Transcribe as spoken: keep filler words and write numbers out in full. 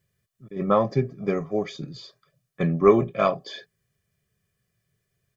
They mounted their horses and rode out.